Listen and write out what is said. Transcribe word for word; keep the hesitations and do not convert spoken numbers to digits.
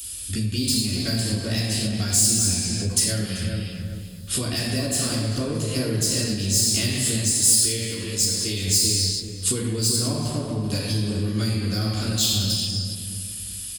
been beating it under the back by Caesar or Terrian. For at that time both Herod's enemies and friends despaired of his affairs, for it was not probable that he would remain without punishment.